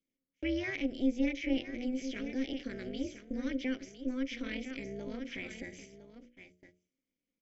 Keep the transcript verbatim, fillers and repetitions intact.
Freer and easier trade means stronger economies, more jobs, more choice, and lower prices.